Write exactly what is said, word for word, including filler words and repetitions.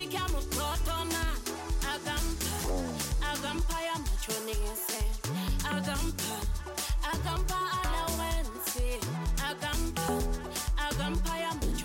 chiamo Totona, Agampa, Agampa ya machonese, Agampa, Agampa ala wensi, Agampa, Agampa ya